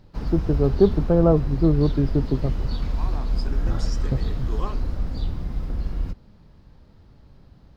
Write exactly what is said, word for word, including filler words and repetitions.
se présenter, pourtant il a vu aux autres se présenter. Voilà, c'est le même système électoral.